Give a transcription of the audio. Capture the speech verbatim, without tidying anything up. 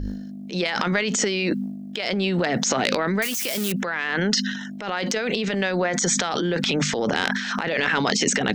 yeah, I'm ready to get a new website, or I'm ready to get a new brand, but I don't even know where to start looking for that. I don't know how much it's going to